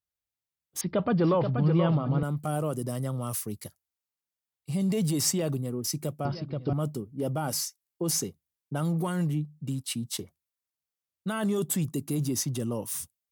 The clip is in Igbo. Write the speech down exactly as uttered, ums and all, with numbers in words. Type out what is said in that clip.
Osikapa jollof bụ nri ama ama na mpaghara ọdịda anyanwụ Afrịka. Ihe ndị eji esi ya gụnyere osikapa, tomato, yabasị, ose na ngwa nri dị iche iche. Naanị otu ite ka eji esi jollof.